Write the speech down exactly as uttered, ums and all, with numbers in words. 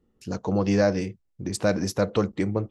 la comodidad de, de, estar, de estar todo el tiempo